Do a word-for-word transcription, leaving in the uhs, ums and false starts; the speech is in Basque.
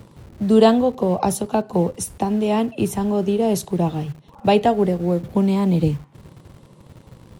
Durangoko azokako standean izango dira eskuragai, baita gure webgunean ere.